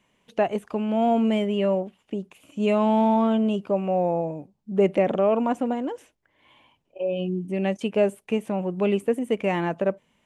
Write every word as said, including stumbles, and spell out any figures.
gusta, es como medio ficción y como de terror más o menos, eh, de unas chicas que son futbolistas y se quedan atrapadas